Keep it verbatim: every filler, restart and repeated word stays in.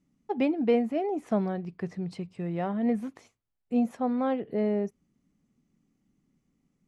Ya benim benzeyen insanlar dikkatimi çekiyor ya. Hani zıt insanlar e,